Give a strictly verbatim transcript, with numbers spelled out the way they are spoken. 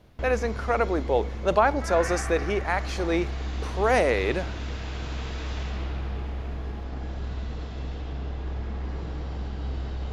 That is incredibly bold. The Bible tells us that he actually prayed